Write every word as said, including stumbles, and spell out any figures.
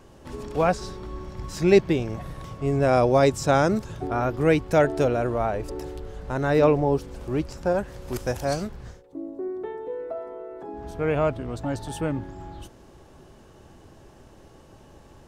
Was sleeping in the white sand. A great turtle arrived and I almost reached her with a hand. It's very hard, it was nice to swim.